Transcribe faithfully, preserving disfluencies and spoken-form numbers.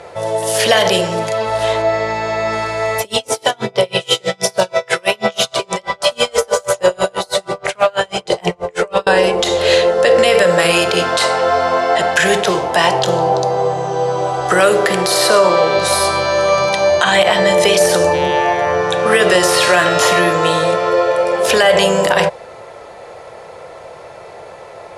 Flooding. These foundations are drenched in the tears of those who tried and tried, but never made it. A brutal battle. Broken souls. I am a vessel. Rivers run through me. Flooding, I